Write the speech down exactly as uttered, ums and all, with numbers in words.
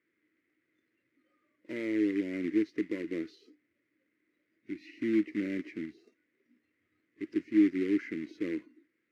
All along, just above us, these huge mansions with the view of the ocean, so